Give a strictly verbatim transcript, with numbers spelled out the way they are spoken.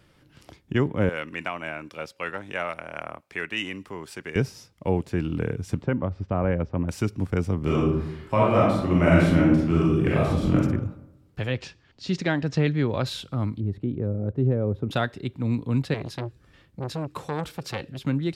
Jo, øh, mit navn er Andreas Brygger. Jeg er P H D inde på C B S, og til øh, september så starter jeg som assistant professor ved Holland School of Management ved Erasmus Universitetet. Perfekt. Sidste gang der talte vi jo også om E S G, og det her er jo som sagt ikke nogen undtagelse. Men sådan kort fortalt, hvis man virkelig